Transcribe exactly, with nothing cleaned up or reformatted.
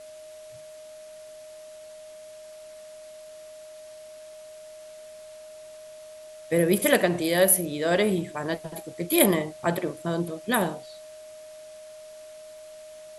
Pero viste la cantidad de seguidores y fanáticos que tiene. Ha triunfado en todos lados.